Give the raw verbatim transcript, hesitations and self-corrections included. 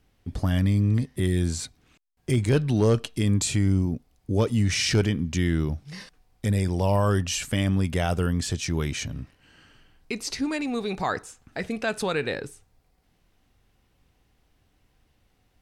Planning is a good look into what you shouldn't do in a large family gathering situation. It's too many moving parts. I think that's what it is.